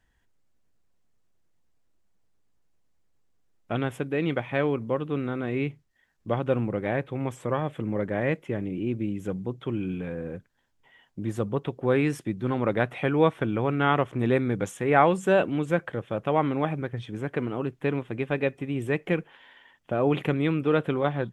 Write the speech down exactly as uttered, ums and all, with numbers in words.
انا صدقني بحاول برضو ان انا ايه بحضر مراجعات. هم الصراحة في المراجعات يعني ايه بيظبطوا ال بيظبطوا كويس، بيدونا مراجعات حلوة في اللي هو نعرف نلم، بس هي عاوزة مذاكرة. فطبعا من واحد ما كانش بيذاكر من اول الترم، فجه فجأة ابتدي يذاكر في اول كام يوم دولت الواحد.